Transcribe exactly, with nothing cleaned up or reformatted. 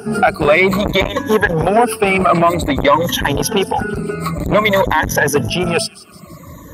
accolade, he gained even more fame amongst the young Chinese people. Nomino acts as a genius